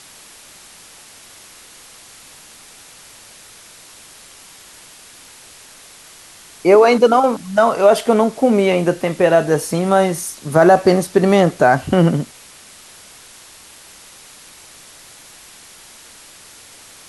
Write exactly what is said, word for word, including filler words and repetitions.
Eu ainda não, não, eu acho que eu não comi ainda temperado assim, mas vale a pena experimentar.